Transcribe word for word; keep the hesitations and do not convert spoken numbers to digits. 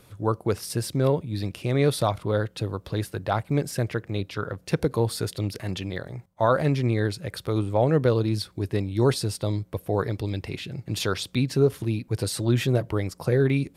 work with SysMill using Cameo software to replace the document-centric nature of typical systems engineering. Our engineers expose vulnerabilities within your system before implementation, ensure speed to the fleet with a solution that brings clarity,